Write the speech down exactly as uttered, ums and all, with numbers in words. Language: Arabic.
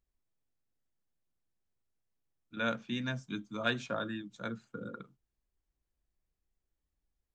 لا، في ناس بتعيش عليه، مش عارف.